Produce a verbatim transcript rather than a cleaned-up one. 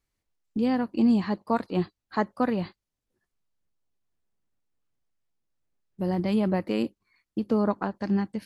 Dia rock ini ya, hardcore ya. Hardcore ya. Balada ya berarti itu rock alternatif